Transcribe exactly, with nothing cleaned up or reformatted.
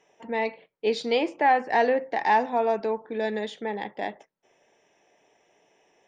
meg, és nézte az előtte elhaladó különös menetet.